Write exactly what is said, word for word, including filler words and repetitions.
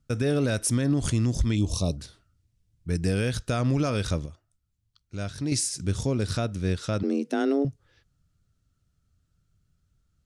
לסדר לעצמנו חינוך מיוחד, בדרך תעמולה רחבה. להכניס בכל אחד ואחד מאיתנו